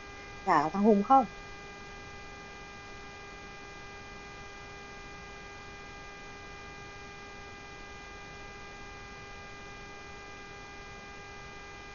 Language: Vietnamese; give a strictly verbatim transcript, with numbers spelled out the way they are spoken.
Cả thằng Hùng không?